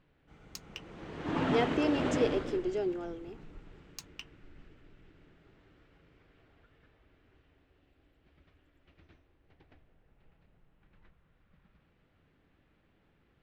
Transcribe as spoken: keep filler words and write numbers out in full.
Nyathi nitie e kind jonyuolne.